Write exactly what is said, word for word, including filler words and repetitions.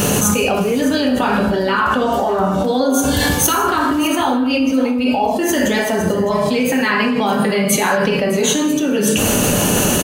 stay available in front of the laptop or on calls. Some companies are only including the office address as the workplace and adding confidentiality conditions to restrict